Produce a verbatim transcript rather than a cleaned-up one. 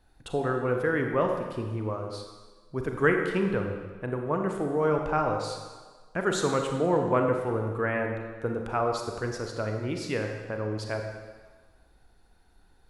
told her what a very wealthy king he was, with a great kingdom and a wonderful royal palace, ever so much more wonderful and grand than the palace the Princess Dionysia had always had.